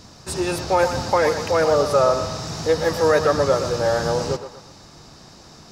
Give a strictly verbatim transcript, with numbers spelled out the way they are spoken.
You just point, point, point one of those uh, infrared thermal guns in there and it'll